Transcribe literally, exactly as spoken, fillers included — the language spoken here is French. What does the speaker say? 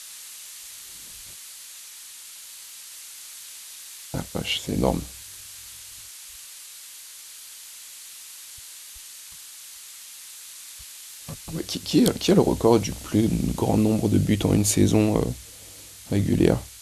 La vache, c'est énorme. Ouais, qui, qui, a, qui a le record du plus grand nombre de buts en une saison euh, régulière?